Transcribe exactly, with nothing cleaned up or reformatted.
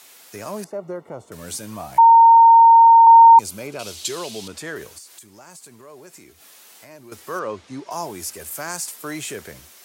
They always have their customers in mind. Is made out of durable materials to last and grow with you. And with Burrow, you always get fast, free shipping.